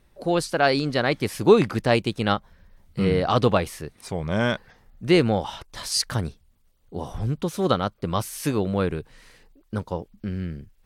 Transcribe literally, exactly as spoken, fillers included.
こうしたらいいんじゃないってすごい具体的な、えーうん、アドバイスそうねでもう確かにうわほんとそうだなってまっすぐ思えるなんかうん